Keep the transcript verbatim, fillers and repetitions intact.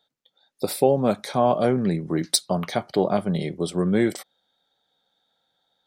The former car-only route on Capitol Avenue was removed from